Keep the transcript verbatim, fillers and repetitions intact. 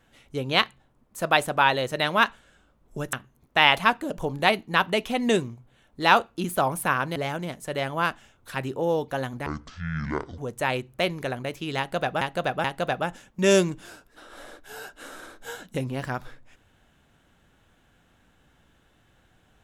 อย่างเงี้ยสบายๆเลยแสดงว่าหัวแต่ถ้าเกิดผมได้นับได้แค่หนึ่งแล้วอีสอง สามเนี่ยแล้วเนี่ยแสดงว่าคาร์ดิโอกำลังได้ที่แล้วหัวใจเต้นกำลังได้ที่แล้วก็แบบว่าก็แบบว่าก็แบบว่าหนึ่งอย่างเงี้ยครับ